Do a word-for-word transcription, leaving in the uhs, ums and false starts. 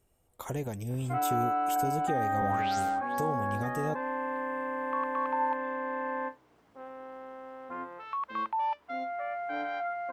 彼が入院中、人付き合いが悪く、どうも苦手だった。